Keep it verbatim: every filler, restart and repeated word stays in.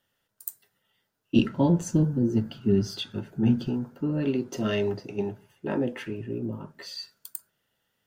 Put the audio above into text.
He also was accused of making poorly timed inflammatory remarks.